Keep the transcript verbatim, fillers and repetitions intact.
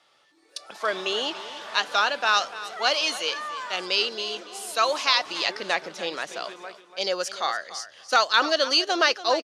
For me, I thought about what is it that made me so happy I could not contain myself, and it was Cars. So I'm gonna leave the mic open.